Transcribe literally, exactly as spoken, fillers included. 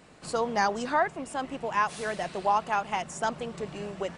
So now we heard from some people out here that the walkout had something to do with